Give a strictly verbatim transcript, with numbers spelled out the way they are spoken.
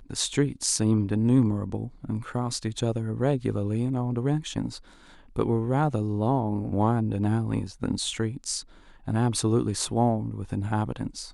The streets seemed innumerable, and crossed each other irregularly in all directions, but were rather long, winding alleys than streets, and absolutely swarmed with inhabitants.